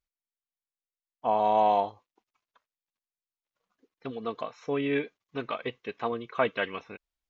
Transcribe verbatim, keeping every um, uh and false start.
ああ、でもなんかそういう、なんか絵ってたまに描いてありますね。